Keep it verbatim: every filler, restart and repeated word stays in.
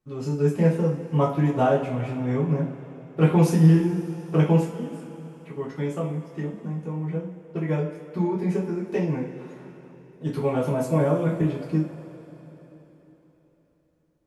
Vocês dois têm essa maturidade, imagino eu, né? Pra conseguir, pra conseguir isso. Tipo, eu te conheço há muito tempo, né? Então já tô ligado que tu tem certeza que tem, né? E tu conversa mais com ela, eu acredito que